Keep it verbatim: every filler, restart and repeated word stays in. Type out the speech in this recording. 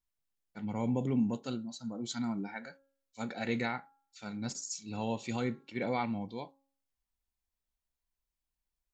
كان مروان بابلو مبطل مثلا بقاله سنة ولا حاجة، فجأة رجع، فالناس اللي هو في هايب كبير قوي على الموضوع.